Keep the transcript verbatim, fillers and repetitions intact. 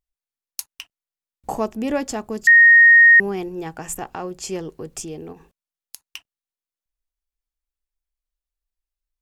Koth biro chako ng'wen nyaka sa auchiel otieno.